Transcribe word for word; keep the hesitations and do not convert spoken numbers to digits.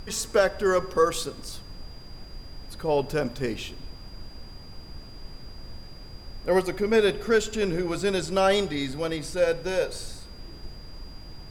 respecter of persons. It's called temptation. There was a committed Christian who was in his nineties when he said this: